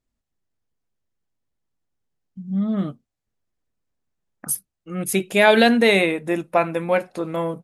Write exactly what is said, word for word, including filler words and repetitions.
Mm, mm, sí que hablan de, del pan de muerto, no,